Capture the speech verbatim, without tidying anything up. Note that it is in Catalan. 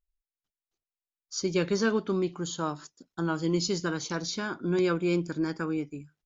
Si hi hagués hagut un Microsoft en els inicis de la xarxa, no hi hauria Internet avui dia.